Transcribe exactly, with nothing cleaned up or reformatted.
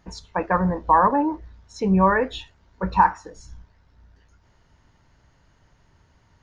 by government borrowing, seigniorage, or taxes.